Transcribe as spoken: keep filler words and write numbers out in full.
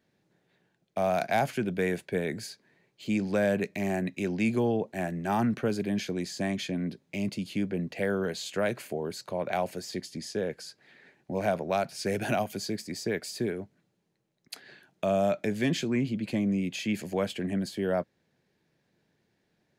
Uh, after the Bay of Pigs, he led an illegal and non-presidentially sanctioned anti-Cuban terrorist strike force called Alpha sixty-six. We'll have a lot to say about Alpha sixty-six, too. Uh, eventually, he became the chief of Western Hemisphere operations.